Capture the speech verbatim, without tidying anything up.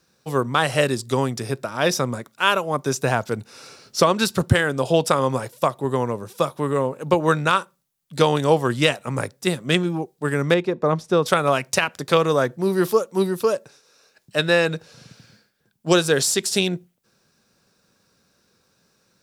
over, my head is going to hit the ice. I'm like, I don't want this to happen. So I'm just preparing the whole time. I'm like, fuck, we're going over. Fuck, we're going. But we're not going over yet. I'm like, damn, maybe we're going to make it. But I'm still trying to like tap Dakota, like move your foot, move your foot. And then what is there? sixteen